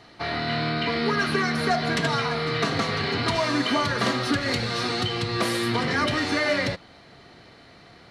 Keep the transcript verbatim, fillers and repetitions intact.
Winners are accepted tonight. No one requires some change, but every day.